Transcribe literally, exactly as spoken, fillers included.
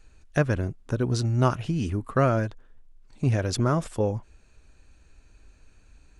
evident that it was not he who cried. He had his mouth full.